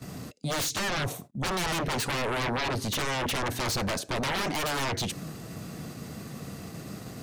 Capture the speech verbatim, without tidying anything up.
you start off when the Olympics were, were, were to China, trying to face up that spot. There weren't any other to